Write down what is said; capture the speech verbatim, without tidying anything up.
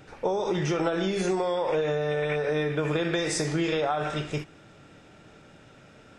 O il giornalismo eh, dovrebbe seguire altri criteri?